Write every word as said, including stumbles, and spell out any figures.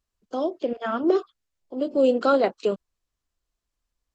tốt trong nhóm á. Không biết Nguyên có gặp trường